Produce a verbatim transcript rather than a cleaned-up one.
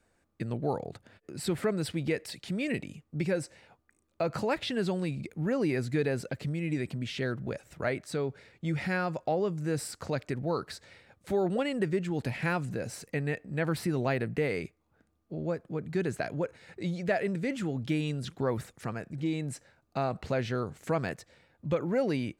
in the world. So from this, we get community, because a collection is only really as good as a community that can be shared with, right? So you have all of this collected works. For one individual to have this and it never see the light of day, what what good is that? What that individual gains growth from it, gains uh, pleasure from it. But really,